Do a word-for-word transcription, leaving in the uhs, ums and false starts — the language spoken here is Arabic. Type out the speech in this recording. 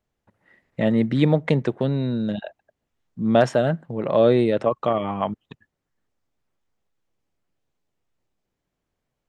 يعني بي ممكن تكون مثلا، والاي يتوقع.